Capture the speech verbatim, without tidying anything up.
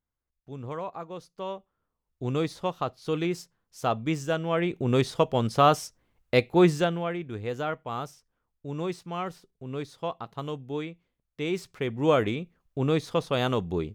পোন্ধৰ আগষ্ট ঊনৈছশ সাতচল্লিছ, ছাব্বিছ জানুৱাৰী ঊনৈছশ পঞ্চাছ, একৈছ জানুৱাৰী দুহেজাৰ পাঁচ, ঊনৈছ মাৰ্চ ঊনৈছশ আঠান্নব্বৈ, তেইছ ফেব্ৰুৱাৰী ঊনৈছশ ছয়ান্নব্বৈ